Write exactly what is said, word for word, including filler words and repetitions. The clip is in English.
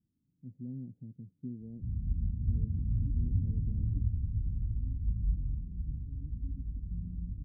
As long as I can still walk, I will continue paragliding.